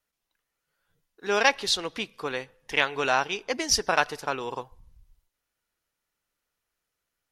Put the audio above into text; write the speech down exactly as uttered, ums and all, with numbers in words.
Le orecchie sono piccole, triangolari e ben separate tra loro.